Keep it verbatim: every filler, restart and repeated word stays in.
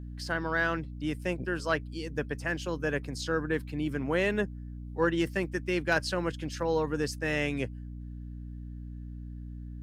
next time around? Do you think there's like the potential that a conservative can even win? Or do you think that they've got so much control over this thing